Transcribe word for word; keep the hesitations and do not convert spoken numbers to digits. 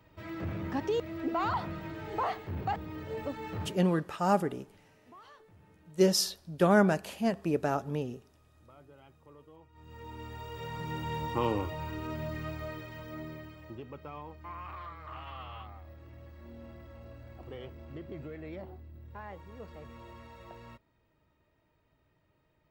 Inward poverty. This Dharma can't be about me. Oh. B P જોઈ લઈએ. હા, જીઓ સાહેબ.